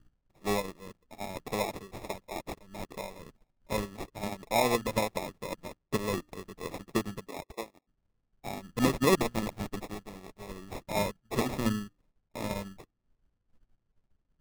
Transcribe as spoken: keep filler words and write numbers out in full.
was uh, collaborative on my side. Um, I was the best I said that the late didn't get that. Um, the most notable thing that happened was uh, Jason um,